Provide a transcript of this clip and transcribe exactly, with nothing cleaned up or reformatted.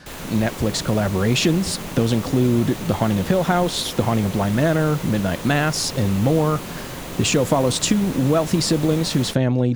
Netflix collaborations. Those include The Haunting of Hill House, The Haunting of Bly Manor, Midnight Mass, and more. The show follows two wealthy siblings whose family